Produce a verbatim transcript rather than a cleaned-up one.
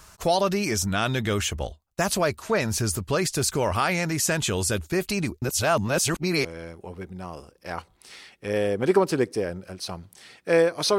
Quality is non-negotiable. That's why Quince is the place to score high-end essentials at fifty to uh, hvor webinaret er. Uh, men det kommer til at lægge derinde alt sammen. Uh, og så